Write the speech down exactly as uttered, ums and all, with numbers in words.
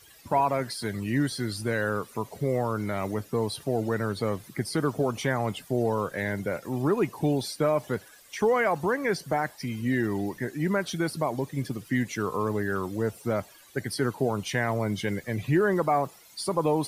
products and uses there for corn uh, with those four winners of Consider Corn Challenge four, and uh, really cool stuff. Uh, Troy, I'll bring this back to you. You mentioned this about looking to the future earlier with uh, the Consider Corn Challenge and, and hearing about some of those